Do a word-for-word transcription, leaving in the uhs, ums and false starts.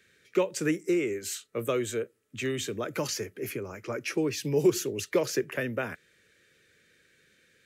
got to the ears of those at Jerusalem, like gossip, if you like, like choice morsels. Gossip came back.